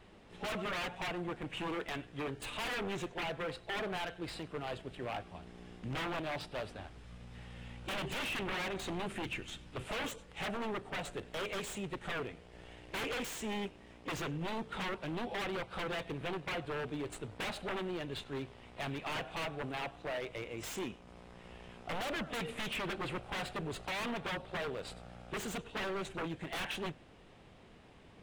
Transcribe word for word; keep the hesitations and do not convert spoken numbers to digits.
plug your iPod in your computer, and your entire music library is automatically synchronized with your iPod. No one else does that. In addition, we're adding some new features. The first, heavily requested, A A C decoding. A A C is a new, a new audio codec invented by Dolby. It's the best one in the industry, and the iPod will now play A A C. Another big feature that was requested was on-the-go playlist. This is a playlist where you can actually